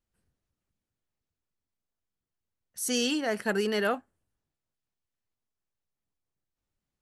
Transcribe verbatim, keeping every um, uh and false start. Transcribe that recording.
Sí, el jardinero.